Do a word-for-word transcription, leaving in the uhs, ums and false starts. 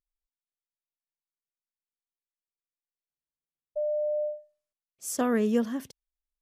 Sorry, you'll have to...